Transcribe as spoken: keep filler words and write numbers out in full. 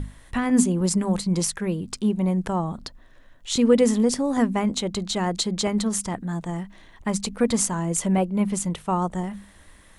Pansy was not indiscreet even in thought. She would as little have ventured to judge her gentle stepmother as to criticize her magnificent father.